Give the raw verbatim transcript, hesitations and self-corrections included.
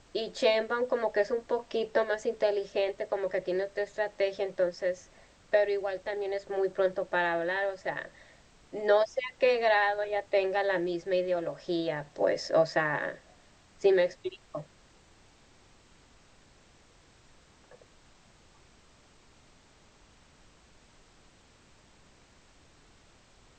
Y Chenban como que es un poquito más inteligente, como que tiene otra estrategia, entonces, pero igual también es muy pronto para hablar, o sea, no sé a qué grado ya tenga la misma ideología, pues, o sea, si me explico.